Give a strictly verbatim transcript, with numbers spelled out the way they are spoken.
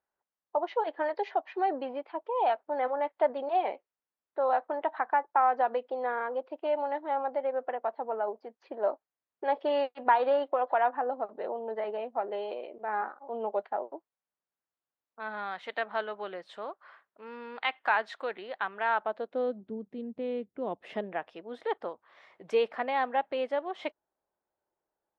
অবশ্য এখানে তো সবসময় বিজি থাকে, এখন এমন একটা দিনে তো এখন এটা ফাঁকা পাওয়া যাবে কিনা আগে থেকে মনে হয় আমাদের এ ব্যাপারে কথা বলা উচিত ছিল, নাকি বাইরেই করা করা ভালো হবে, অন্য জায়গায় হলে বা অন্য কোথাও? আহ সেটা ভালো বলেছো। উম এক কাজ করি, আমরা আপাতত দু তিনটে একটু অপশন রাখি, বুঝলে তো, যেখানে আমরা পেয়ে যাব